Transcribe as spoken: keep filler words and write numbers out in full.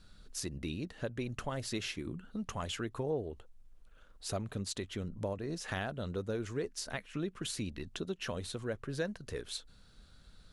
indeed had been twice issued and twice recalled. Some constituent bodies had, under those writs, actually proceeded to the choice of representatives.